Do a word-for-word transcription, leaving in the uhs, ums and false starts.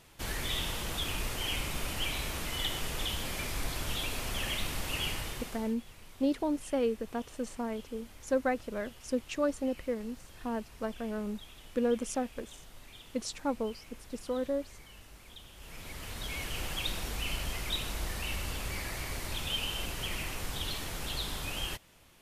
But then, need one say that that society, so regular, so choice in appearance, had, like our own, below the surface, its troubles, its disorders?